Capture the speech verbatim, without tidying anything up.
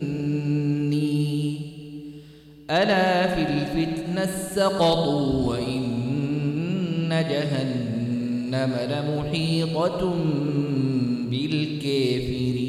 ألا في الفتنة سقطوا وإن جهنم لمحيطة بالكافرين.